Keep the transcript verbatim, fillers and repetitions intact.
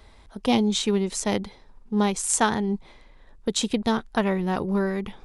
Again she would have said, "My son," but she could not utter that word.